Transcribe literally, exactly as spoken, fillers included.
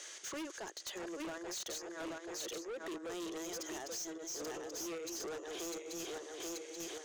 If we've got to turn the limestone, our limestone would be made nice to have some years, one hand,